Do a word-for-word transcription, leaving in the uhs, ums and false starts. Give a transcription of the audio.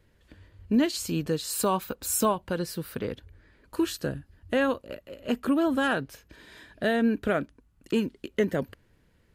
Nascidas só, só para sofrer. Custa. É, é, é crueldade. Um, pronto. E, então,